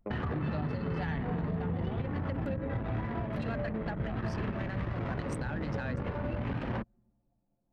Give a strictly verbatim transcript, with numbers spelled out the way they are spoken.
Entonces, o sea, obviamente el juego iba a tratar de reducir, no era tan estable, ¿sabes?